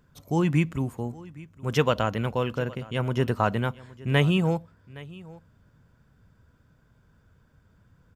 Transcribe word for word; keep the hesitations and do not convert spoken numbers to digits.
कोई भी प्रूफ हो मुझे बता देना कॉल करके या मुझे दिखा देना, नहीं हो नहीं हो